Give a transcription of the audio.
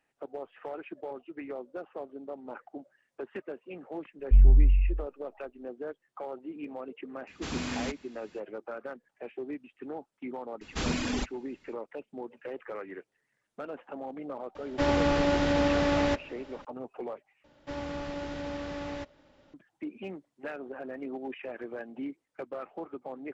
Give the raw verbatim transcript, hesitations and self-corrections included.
و با سفارش بازجو به یازده سال زندان محکوم و سپس از این حکم در شعبه شش دادگاه تجدید نظر قاضی ایمانی که مشروط تایید نظر و بعدا در شعبه بیست و نه دیوان عالی که در شعبه استراحت است مورد تایید قرار گرفت. من از تمامی نهادهای حقوقی شهید و خانم فولای به این نقض علنی حقوق شهروندی و برخورد با